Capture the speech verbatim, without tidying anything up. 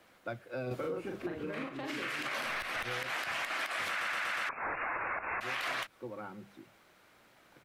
Tak, e, to všetky v rámci.